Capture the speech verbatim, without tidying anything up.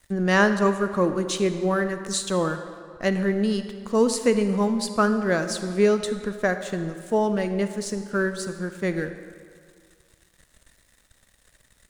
the man's overcoat which he had worn at the store, and her neat, close-fitting homespun dress revealed to perfection the full, magnificent curves of her figure.